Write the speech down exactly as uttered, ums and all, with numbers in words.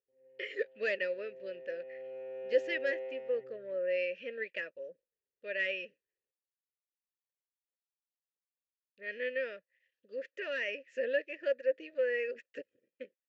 Bueno, buen punto. Yo soy más tipo como de Henry Cavill, por ahí. No, no, no. Gusto hay, solo que es otro tipo de gusto.